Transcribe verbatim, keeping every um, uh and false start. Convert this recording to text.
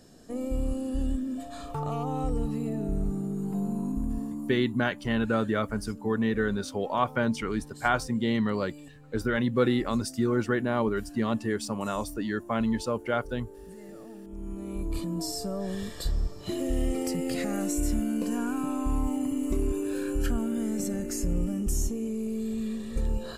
Fade Matt Canada, the offensive coordinator, in this whole offense, or at least the passing game, or like, is there anybody on the Steelers right now, whether it's Deontay or someone else, that you're finding yourself drafting? Consult to cast him down from his excellency.